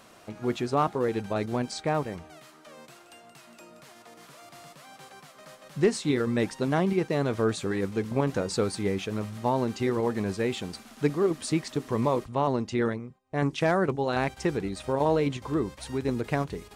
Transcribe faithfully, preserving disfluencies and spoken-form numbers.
which is operated by Gwent Scouting. This year makes the ninetieth anniversary of the Gwent Association of Volunteer Organizations. The group seeks to promote volunteering and charitable activities for all age groups within the county.